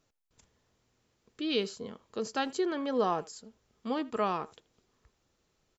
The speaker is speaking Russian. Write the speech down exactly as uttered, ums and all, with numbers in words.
песня константина меладзе мой брат